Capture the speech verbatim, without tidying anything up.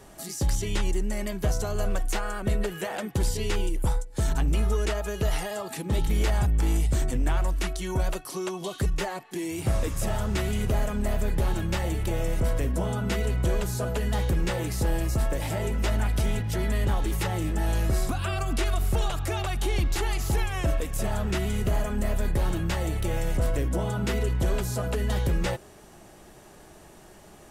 To succeed and then invest all of my time into that and proceed. uh, I need whatever the hell could make me happy, and I don't think you have a clue what could that be. They tell me that I'm never gonna make it. They want me to do something that can make sense. They hate when I keep dreaming I'll be famous, but I don't give a fuck, I'ma keep chasing. They tell me that I'm never gonna make it. They want me to do something that can make